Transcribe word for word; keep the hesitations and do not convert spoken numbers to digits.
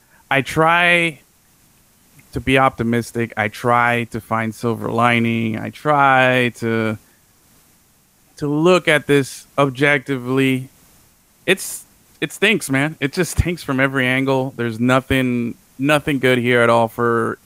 I try to be optimistic. I try to find silver lining. I try to to look at this objectively. It's it stinks, man. It just stinks from every angle. There's nothing nothing good here at all for